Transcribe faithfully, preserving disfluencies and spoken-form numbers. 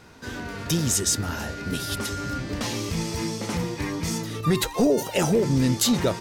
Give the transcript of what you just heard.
Dieses Mal nicht. Mit hoch erhobenen Tiger